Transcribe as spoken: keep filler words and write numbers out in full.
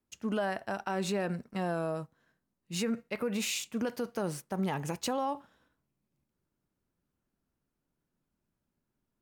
tudle a, a že, uh, že jako když tudle to, to tam nějak začalo,